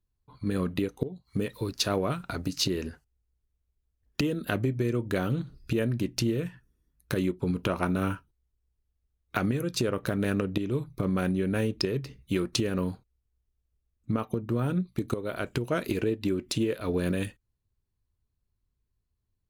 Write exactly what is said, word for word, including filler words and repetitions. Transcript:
me odiko me ocawa abicel. Tin abibedo gang pien gitye ka yubo mutokana. Amito cito ka neno odilo pa Man United i otieno. Mako dwan pi gogo atuka i redio tye awene.